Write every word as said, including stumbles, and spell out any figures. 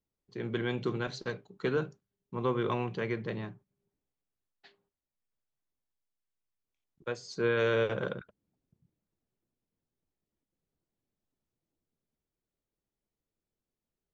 تمبلمنته بنفسك وكده، الموضوع بيبقى ممتع جدا يعني. بس آه،